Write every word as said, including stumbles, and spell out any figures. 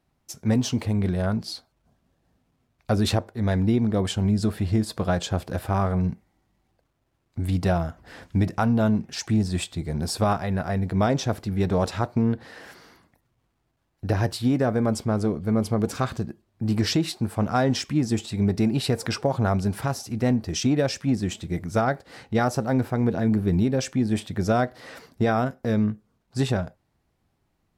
Menschen kennengelernt. Also ich habe in meinem Leben, glaube ich, schon nie so viel Hilfsbereitschaft erfahren wie da. Mit anderen Spielsüchtigen. Es war eine, eine Gemeinschaft, die wir dort hatten. Da hat jeder, wenn man es mal so, wenn man es mal betrachtet, die Geschichten von allen Spielsüchtigen, mit denen ich jetzt gesprochen habe, sind fast identisch. Jeder Spielsüchtige sagt, ja, es hat angefangen mit einem Gewinn. Jeder Spielsüchtige sagt, ja, ähm, sicher,